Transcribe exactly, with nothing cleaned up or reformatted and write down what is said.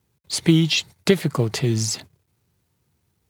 Speech difficulties.